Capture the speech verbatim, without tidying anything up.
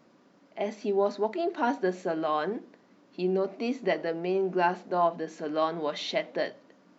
As he was walking past the salon he noticed that the main glass door of the salon was shattered